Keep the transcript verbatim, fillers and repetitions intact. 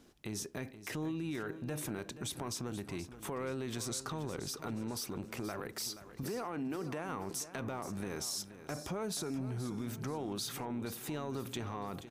is a clear, definite responsibility for religious scholars and Muslim clerics. There are no doubts about this. A person who withdraws from the field of jihad